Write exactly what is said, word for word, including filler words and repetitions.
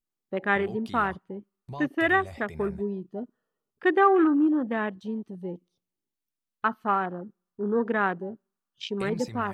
pe care din parte, pe fereastra colbuită, cădea o lumină de argint vechi. Afară, în ogradă și mai departe,